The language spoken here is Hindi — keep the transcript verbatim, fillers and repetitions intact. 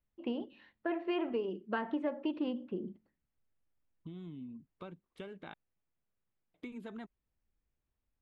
थी, पर फिर भी बाकी सबकी ठीक थी। हम्म पर चल, एक्टिंग सबने